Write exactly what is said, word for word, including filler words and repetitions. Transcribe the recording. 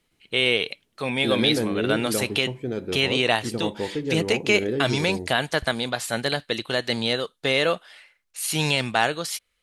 eh, conmigo Lamine a mismo, ¿verdad? Yamal, No il a sé repris qué, championnat qué d'Europe. dirás Il tú. remporte Fíjate également la que médaille a mí me d'or. encanta también bastante las películas de miedo, pero sin embargo,